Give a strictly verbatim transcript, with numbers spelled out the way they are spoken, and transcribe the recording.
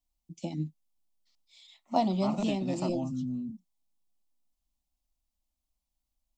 entiendo. Bueno, yo Marta, entiendo, ¿tienes Diego. algún...